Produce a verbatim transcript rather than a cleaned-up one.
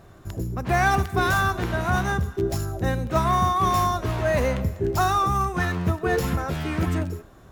My girl found another and gone away. Oh, with the with my future